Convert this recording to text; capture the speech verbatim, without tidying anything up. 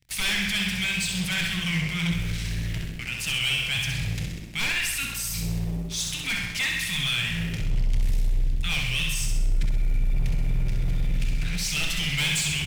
vijfentwintig mensen om vijf uur open. Maar dat zou wel petten. Waar is dat stomme kind van mij? Oh, wat? Hij slaat gewoon mensen op.